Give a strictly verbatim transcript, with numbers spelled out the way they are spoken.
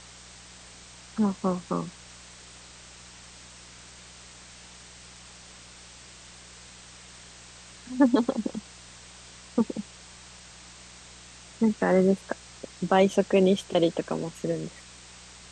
はあはあはあ。なんかあれですか？倍速にしたりとかもするんです